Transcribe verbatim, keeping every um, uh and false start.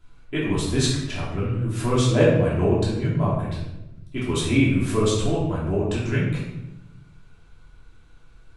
It was this chaplain who first led my lord to Newmarket. It was he who first taught my lord to drink.